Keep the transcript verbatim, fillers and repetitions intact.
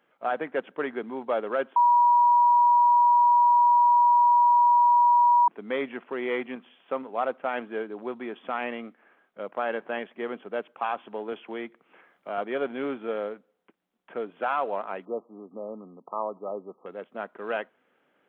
I think that's a pretty good move by the Red Sox. The major free agents, some a lot of times there, there will be a signing uh, prior to Thanksgiving, so that's possible this week. Uh, the other news, uh, Tozawa, I guess is his name, and apologize if that's not correct.